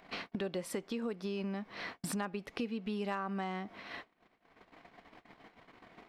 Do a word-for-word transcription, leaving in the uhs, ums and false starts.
do deseti hodin. Z nabídky vybíráme